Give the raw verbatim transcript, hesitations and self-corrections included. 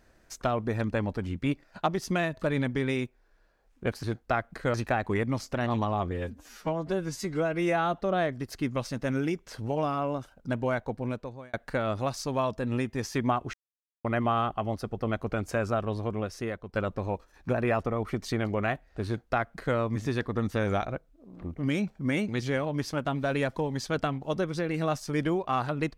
stal během té MotoGP, aby jsme tady nebyli, jak se tak říká, jako jednostranná malá věc. Pamatujete si Gladiátora, jak vždycky vlastně ten lid volal, nebo jako podle toho, jak hlasoval ten lid, jestli má už nemá a on se potom jako ten Cezar rozhodl, jestli jako teda toho Gladiátora ušetří nebo ne. Takže tak myslíš jako ten Cezar? My, my, my, že jo, my jsme tam dali jako, my jsme tam otevřeli hlas lidu a lid